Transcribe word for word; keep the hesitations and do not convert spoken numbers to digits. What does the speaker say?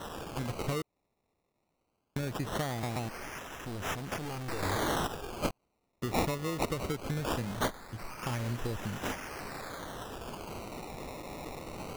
in the code thirty-five was sent to London. The Sovereign Special Commission is high importance.